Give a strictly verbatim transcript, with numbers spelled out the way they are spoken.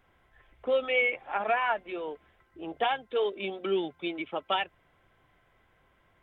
come radio, intanto in blu, quindi fa parte